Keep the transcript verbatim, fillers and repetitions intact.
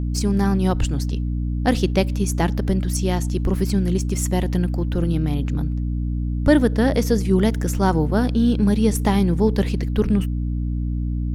професионални общности – архитекти, стартъп ентусиасти, професионалисти в сферата на културния мениджмънт. Първата е с Виолетка Славова и Мария Стайнова от архитектурно